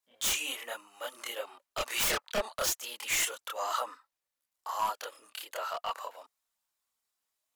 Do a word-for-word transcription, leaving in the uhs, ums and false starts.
जीर्णं मन्दिरम् अभिशप्तम् अस्ति इति श्रुत्वाहम् आतङ्कितः अभवम्।